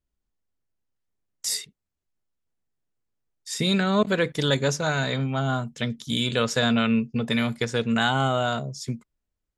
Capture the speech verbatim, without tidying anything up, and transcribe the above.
Sí, sí, no, pero es que en la casa es más tranquilo, o sea, no, no tenemos que hacer nada.